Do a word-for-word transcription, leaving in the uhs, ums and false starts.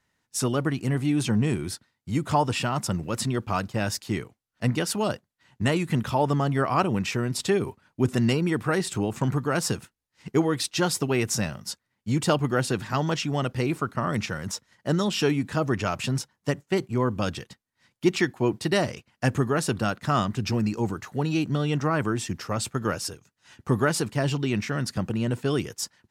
Celebrity interviews or news, you call the shots on what's in your podcast queue. And guess what? Now you can call them on your auto insurance too with the Name Your Price tool from Progressive. It works just the way it sounds. You tell Progressive how much you want to pay for car insurance, and they'll show you coverage options that fit your budget. Get your quote today at Progressive dot com to join the over twenty-eight million drivers who trust Progressive. Progressive Casualty Insurance Company and Affiliates.